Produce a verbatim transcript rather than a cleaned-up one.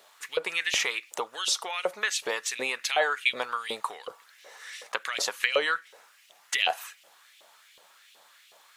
whipping into shape the worst squad of misfits in the entire human Marine Corps. The price of failure? Death.